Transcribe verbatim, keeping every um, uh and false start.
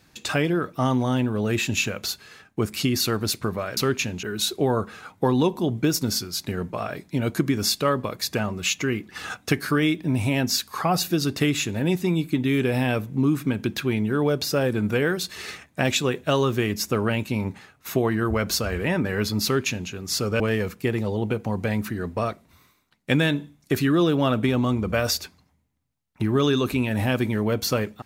tighter online relationships with key service providers, search engines, or or local businesses nearby. You know, it could be the Starbucks down the street, to create enhanced cross-visitation. Anything you can do to have movement between your website and theirs actually elevates the ranking for your website and theirs in search engines. So that way of getting a little bit more bang for your buck. And then if you really want to be among the best, you're really looking at having your website